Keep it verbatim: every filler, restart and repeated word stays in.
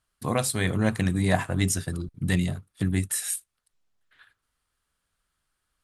ورسمي يقول لك ان دي احلى بيتزا في الدنيا في البيت.